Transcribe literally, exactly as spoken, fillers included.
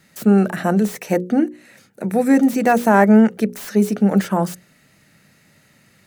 Handelsketten. Wo würden Sie da sagen, gibt es Risiken und Chancen?